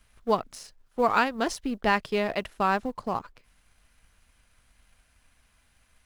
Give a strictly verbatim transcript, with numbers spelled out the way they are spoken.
What? For I must be back here at five o'clock.